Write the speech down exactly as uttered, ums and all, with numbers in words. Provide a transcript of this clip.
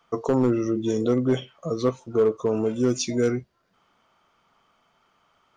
Yakomeje urugendo rwe aza kugaruka mu Mujyi wa Kigali.